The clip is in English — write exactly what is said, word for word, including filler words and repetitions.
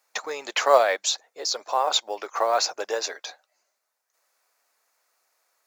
Between the tribes, it's impossible to cross the desert.